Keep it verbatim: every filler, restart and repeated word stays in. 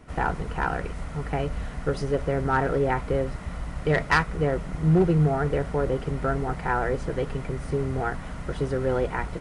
thousand calories, okay? Versus if they're moderately active, they're act they're moving more, therefore they can burn more calories, so they can consume more, versus a really active